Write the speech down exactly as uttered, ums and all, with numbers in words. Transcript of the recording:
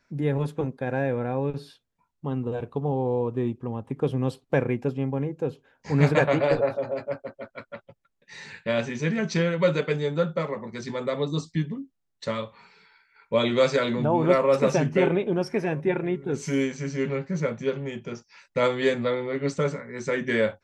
viejos con cara de bravos mandar como de diplomáticos unos perritos bien bonitos, unos gaticos. Así sería chévere, pues dependiendo del perro, porque si mandamos dos pitbull, chao. O algo así, No, alguna unos raza que así, sean pero... tierni- unos que sean tiernitos. Sí, sí, sí, unos que sean tiernitos. También, también me gusta esa, esa idea.